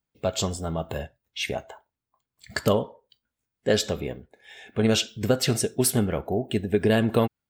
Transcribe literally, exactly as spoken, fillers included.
patrząc na mapę świata. Kto? Też to wiem. Ponieważ w dwa tysiące ósmym roku, kiedy wygrałem konkurs